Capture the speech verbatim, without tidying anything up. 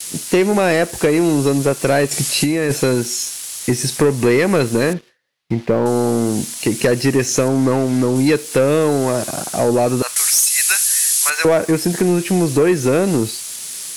teve uma época aí, uns anos atrás, que tinha essas, esses problemas, né? Então, que, que a direção não, não ia tão a, ao lado da torcida. Mas eu, eu sinto que nos últimos dois anos